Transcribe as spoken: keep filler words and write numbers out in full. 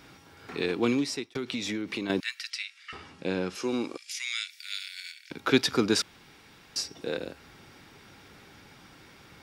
Uh, when we say Turkey's European identity, uh, from, from a, a critical discourse, uh,